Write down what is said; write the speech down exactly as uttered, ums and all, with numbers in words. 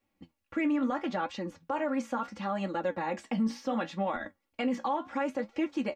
premium luggage options, buttery soft Italian leather bags, and so much more. And is all priced at fifty to